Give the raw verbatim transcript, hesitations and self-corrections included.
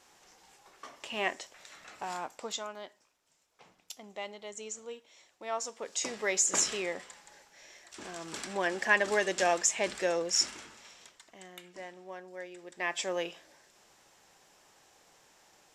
can't uh, push on it and bend it as easily. We also put two braces here. Um, one kind of where the dog's head goes, and then one where you would naturally